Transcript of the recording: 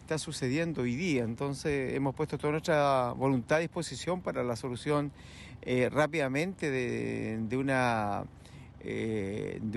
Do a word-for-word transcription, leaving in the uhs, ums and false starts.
está sucediendo hoy día. Entonces hemos puesto toda nuestra voluntad a disposición para la solución eh, rápidamente de, de una... Eh, de